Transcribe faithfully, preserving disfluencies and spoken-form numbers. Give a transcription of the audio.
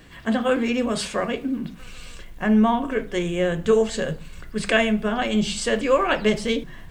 And I really was frightened. And Margaret, the uh, daughter, was going by and she said, "You all right, Betty?"